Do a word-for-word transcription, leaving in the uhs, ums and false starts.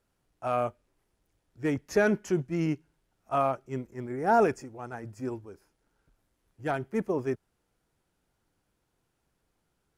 uh, they tend to be, uh, in, in reality, when I deal with young people, they